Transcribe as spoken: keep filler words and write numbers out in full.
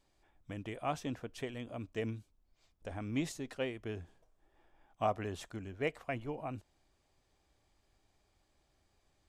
Men det er også en fortælling om dem, der har mistet grebet og er blevet skyllet væk fra jorden.